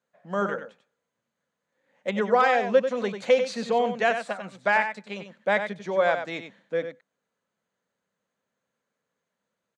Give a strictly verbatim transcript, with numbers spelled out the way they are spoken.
murdered. And Uriah literally takes his own death sentence back to King, back to Joab, the, the